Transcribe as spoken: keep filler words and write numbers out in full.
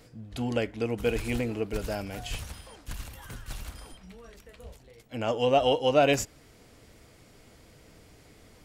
do like a little bit of healing, a little bit of damage. And all that, all, all that is